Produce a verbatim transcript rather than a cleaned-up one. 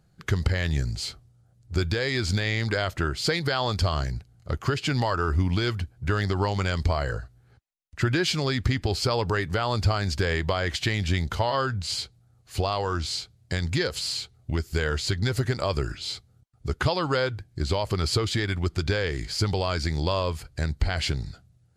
companions. The day is named after Saint Valentine, a Christian martyr who lived during the Roman Empire. Traditionally, people celebrate Valentine's Day by exchanging cards, flowers, and gifts with their significant others. The color red is often associated with the day, symbolizing love and passion.